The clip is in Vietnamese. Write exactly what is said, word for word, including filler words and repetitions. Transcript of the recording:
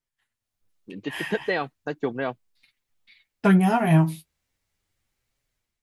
thích thích thích đấy không, nói chung đấy không? Tôi nhớ rồi không?